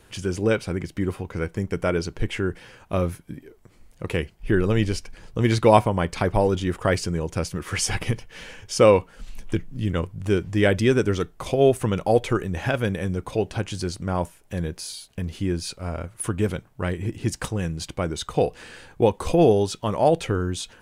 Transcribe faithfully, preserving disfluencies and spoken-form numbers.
which is his lips. I think it's beautiful because I think that that is a picture of, okay, here, let me just, let me just go off on my typology of Christ in the Old Testament for a second. So the, you know, the, the idea that there's a coal from an altar in heaven and the coal touches his mouth and it's, and he is uh, forgiven, right? He's cleansed by this coal. Well, coals on altars